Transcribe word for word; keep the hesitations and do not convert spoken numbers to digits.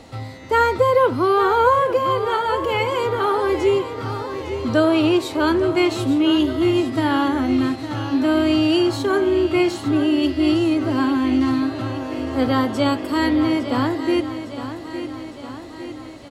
তাদের ভোগে লাগে রোজি দই সন্দেশ মিহিদানা, দই সন্দেশ মিহিদানা। রাজা খান দাদির